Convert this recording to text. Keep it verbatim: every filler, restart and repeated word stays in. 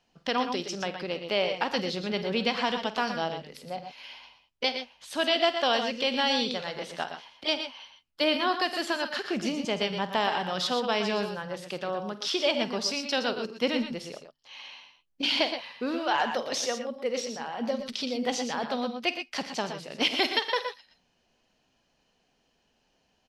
ペロンといちまいくれて、後で自分でノリで貼るパターンがあるんですね。で、それだと味気ないじゃないですか。で、でなおかつその各神社でまたあの商売上手なんですけど、もう綺麗な御朱印帳が売ってるんですよ。で、うわ、どうしよう、持ってるしな、でも記念だしなと思って買っちゃうんですよね。